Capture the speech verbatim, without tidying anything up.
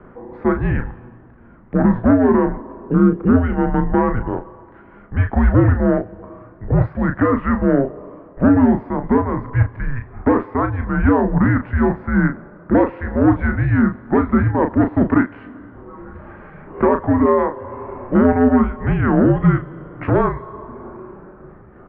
Sa njim, porazgovaram o ovim amandmanima. Mi koji volimo gusle kažemo, voleo sam danas biti baš sa njime ja u reči, jel se plašim ovdje nije, valjda ima posao preći. Tako da, on ovaj nije ovdje član